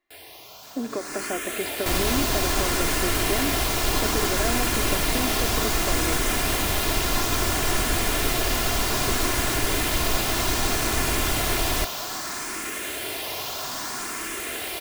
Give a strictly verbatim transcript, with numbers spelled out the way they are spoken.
Un cop passat aquest augment per acord del president, s'atorgarà una subvenció que correspongui.